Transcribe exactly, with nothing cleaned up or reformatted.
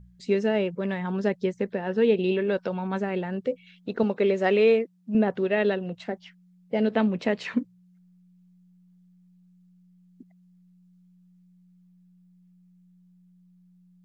minuciosa de, bueno, dejamos aquí este pedazo y el hilo lo toma más adelante y como que le sale natural al muchacho, ya no tan muchacho.